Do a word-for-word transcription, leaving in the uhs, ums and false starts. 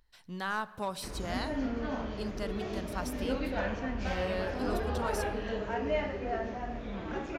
Na poście intermittent fasting e, rozpoczęłaś